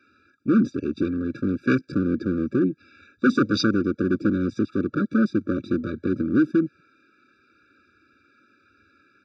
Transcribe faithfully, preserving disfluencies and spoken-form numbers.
Wednesday, January twenty-fifth, twenty twenty-three. This episode of the thirty-two ninety-six Radio Podcast is brought to you by Bathing Roofing.